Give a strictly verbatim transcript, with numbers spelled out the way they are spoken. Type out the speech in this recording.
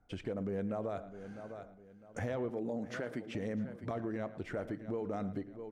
Just going to be another, however long traffic jam, buggering up the traffic. Well done, Vic.